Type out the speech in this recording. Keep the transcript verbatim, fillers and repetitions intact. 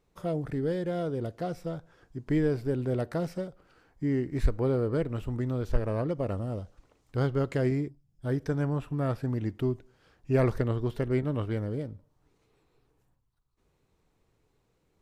a un Ribera de la casa y pides del de la casa y, y se puede beber, no es un vino desagradable para nada. Entonces veo que ahí, ahí tenemos una similitud y a los que nos gusta el vino nos viene bien.